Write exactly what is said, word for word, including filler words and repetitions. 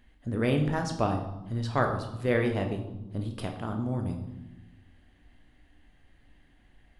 And the rain passed by, and his heart was very heavy, and he kept on mourning.